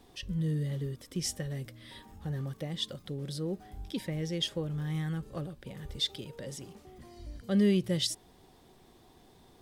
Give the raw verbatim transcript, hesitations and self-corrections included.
és nő előtt tiszteleg, hanem a test, a torzó kifejezés formájának alapját is képezi. A női test